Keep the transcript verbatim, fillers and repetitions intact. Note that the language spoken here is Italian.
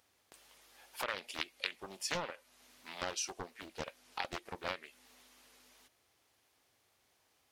Frankie è in punizione, ma il suo computer ha dei problemi.